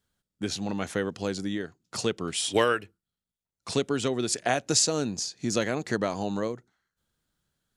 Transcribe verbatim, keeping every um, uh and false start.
This is one of my favorite plays of the year. Clippers. Word. Clippers over this at the Suns. He's like, I don't care about home road.